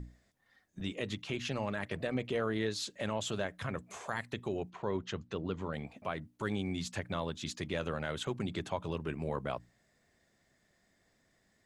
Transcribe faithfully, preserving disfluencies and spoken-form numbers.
the educational and academic areas, and also that kind of practical approach of delivering by bringing these technologies together. And I was hoping you could talk a little bit more about